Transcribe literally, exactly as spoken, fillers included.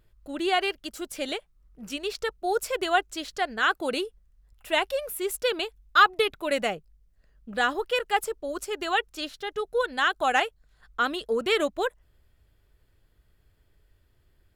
কুরিয়ারের কিছু ছেলে জিনিসটা পৌঁছে দেওয়ার চেষ্টা না করেই ট্র্যাকিং সিস্টেমে আপডেট করে দেয়। গ্রাহকের কাছে পৌঁছে দেওয়ার চেষ্টাটুকুও না করায় আমি ওদের ওপর